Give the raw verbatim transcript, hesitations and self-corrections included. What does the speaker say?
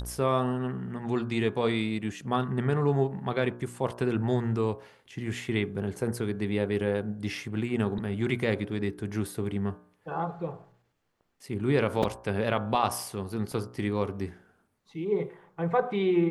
forza non vuol dire poi riusci- ma nemmeno l'uomo magari più forte del mondo ci riuscirebbe, nel senso che devi avere disciplina, come Yuri Keke tu hai detto giusto prima. certo. Sì, lui era forte, era basso, se non so se ti ricordi. Sì, ma infatti